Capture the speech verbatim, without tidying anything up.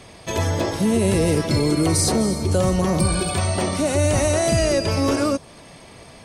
हे पुरुषोत्तम हे